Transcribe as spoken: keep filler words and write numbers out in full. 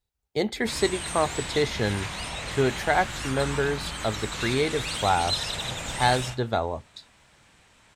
Intercity competition to attract members of the creative class has developed.